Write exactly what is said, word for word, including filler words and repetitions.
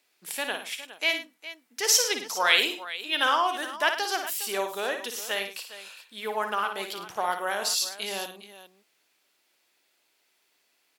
finished. And this isn't great, you know, that, that doesn't feel good to think you're not making progress in